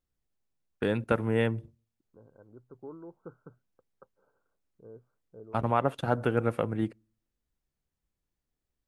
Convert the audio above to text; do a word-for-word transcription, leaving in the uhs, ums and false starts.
في انتر ميامي. يعني جبت كله. ماشي، حلو انا ما جدا. اعرفش حد غيرنا في امريكا.